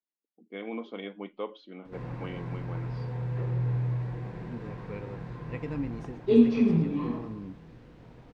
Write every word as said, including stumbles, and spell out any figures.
Tienen unos sonidos muy tops y unas letras muy, muy buenas. De acuerdo. Ya que también hice este ejercicio con,